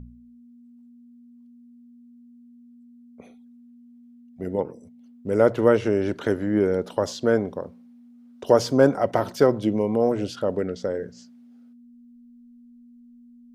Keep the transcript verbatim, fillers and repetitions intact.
Mais bon, mais là, tu vois, je- j'ai prévu euh, trois semaines, quoi. Trois semaines à partir du moment où je serai à Buenos Aires.